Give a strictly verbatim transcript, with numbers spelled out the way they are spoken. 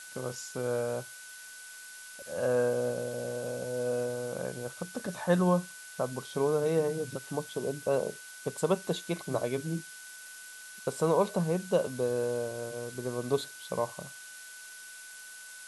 بس آه آه يعني الخطة كانت حلوة بتاعت برشلونة، هي هي بتاعت ماتش الإنتر. كانت ثبات التشكيل كان عاجبني، بس أنا قلت هيبدأ ب... بليفاندوسكي بصراحة.